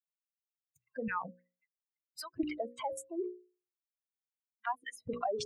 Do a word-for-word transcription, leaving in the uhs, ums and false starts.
Genau. So könnt ihr das testen. Was ist für euch